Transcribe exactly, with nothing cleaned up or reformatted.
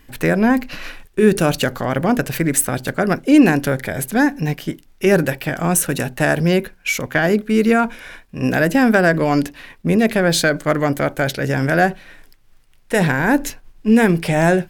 térnek, ő tartja karban, tehát a Philips tartja karban, innentől kezdve neki érdeke az, hogy a termék sokáig bírja, ne legyen vele gond, minél kevesebb karbantartás legyen vele, tehát nem kell